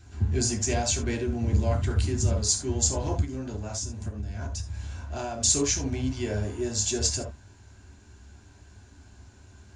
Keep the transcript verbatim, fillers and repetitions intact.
It was exacerbated when we locked our kids out of school, so I hope we learned a lesson from that. Um, social media is just a